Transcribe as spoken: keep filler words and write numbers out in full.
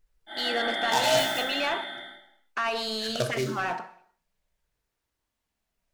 Y donde está el familiar, ahí sale más barato.